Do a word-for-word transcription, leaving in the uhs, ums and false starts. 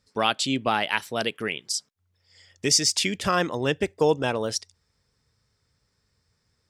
brought to you by Athletic Greens. This is two-time Olympic gold medalist